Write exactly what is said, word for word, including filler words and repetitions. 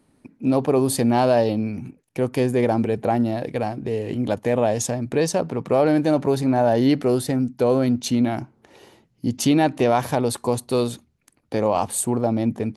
No produce nada en, creo que es de Gran Bretaña, Gran- de Inglaterra esa empresa, pero probablemente no producen nada ahí, producen todo en China. Y China te baja los costos, pero absurdamente.